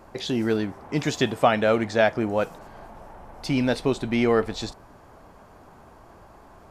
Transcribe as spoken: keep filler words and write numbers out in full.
Actually really interested to find out exactly what team that's supposed to be, or if it's just